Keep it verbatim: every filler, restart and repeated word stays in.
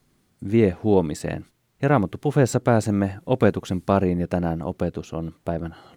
Vie huomiseen. Ja Raamattu Puheessa pääsemme opetuksen pariin ja tänään opetus on päivän